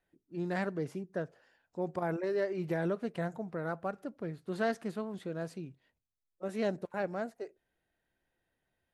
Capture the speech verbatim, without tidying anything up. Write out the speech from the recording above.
y unas cervecitas, como para darle, de- y ya lo que quieran comprar aparte, pues tú sabes que eso funciona así. No, si antoja además que